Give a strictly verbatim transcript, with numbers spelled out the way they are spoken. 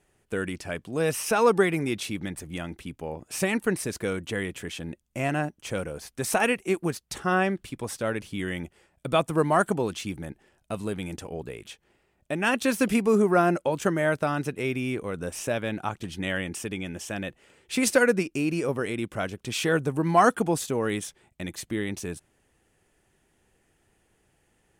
thirty type list celebrating the achievements of young people, San Francisco geriatrician Anna Chodos decided it was time people started hearing about the remarkable achievement of living into old age. And not just the people who run ultramarathons at eighty or the seven octogenarians sitting in the Senate. She started the eighty over eighty Project to share the remarkable stories and experiences.